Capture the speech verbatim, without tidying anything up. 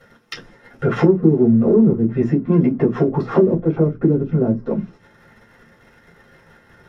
Bei Vorführungen ohne Requisiten liegt der Fokus voll auf der schauspielerischen Leistung.